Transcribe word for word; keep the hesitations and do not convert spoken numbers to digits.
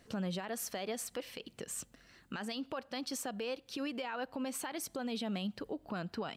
planejar as férias perfeitas. Mas é importante saber que o ideal é começar esse planejamento o quanto antes.